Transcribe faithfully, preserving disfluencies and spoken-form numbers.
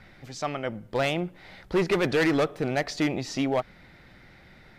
For someone to blame, please give a dirty look to the next student you see walk.